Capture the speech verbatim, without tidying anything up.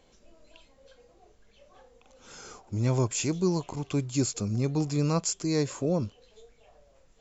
у меня вообще было крутое детство мне был двенадцатый айфон